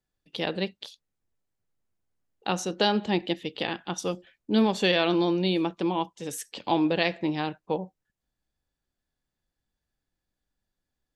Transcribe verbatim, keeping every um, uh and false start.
dryck. Alltså den tanken fick jag. Alltså nu måste jag göra någon ny matematisk omberäkning här på